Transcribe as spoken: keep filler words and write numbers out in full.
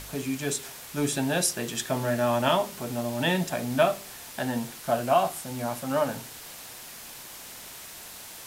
because you just loosen this, they just come right on out. Put another one in, tighten it up, and then cut it off, and you're off and running.